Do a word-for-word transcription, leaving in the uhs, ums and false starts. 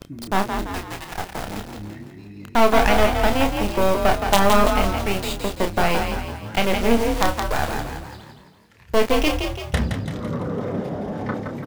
However, I know plenty of people that follow and preach this advice, and it really helps them. So I think it